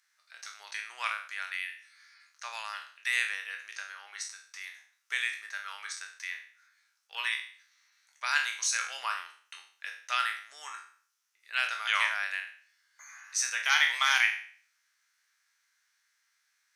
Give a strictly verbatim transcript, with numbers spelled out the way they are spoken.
että kun me oltiin nuorempia, niin tavallaan D V D:t, mitä me omistettiin, pelit, mitä me omistettiin, oli vähän niinku se oma juttu. Että tää on niinku mun, ja näitä mä keräilen. Niin sen takia tää niinku määrin.